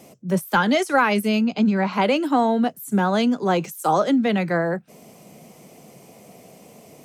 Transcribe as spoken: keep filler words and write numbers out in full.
the sun is rising and you're heading home smelling like salt and vinegar.